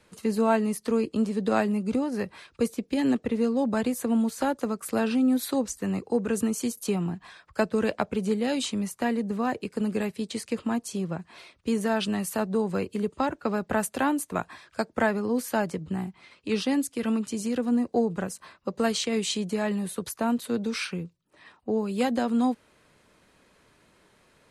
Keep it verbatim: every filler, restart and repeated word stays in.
Визуальный строй индивидуальной грезы постепенно привело Борисова-Мусатова к сложению собственной образной системы, в которой определяющими стали два иконографических мотива – пейзажное садовое или парковое пространство, как правило усадебное, и женский романтизированный образ, воплощающий идеальную субстанцию души. О, я давно...